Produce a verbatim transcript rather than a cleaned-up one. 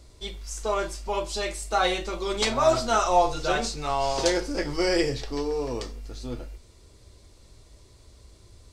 i stolec w poprzek staje, to go nie A, można oddać, no. Czego ty tak wyjesz, kur... To słuchaj.